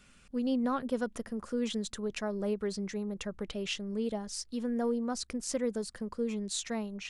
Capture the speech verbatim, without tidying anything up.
We need not give up the conclusions to which our labors in dream interpretation lead us, even though we must consider those conclusions strange.